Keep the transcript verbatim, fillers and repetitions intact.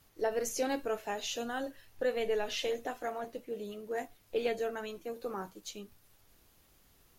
La versione Professional prevede la scelta fra molte più lingue e gli aggiornamenti automatici.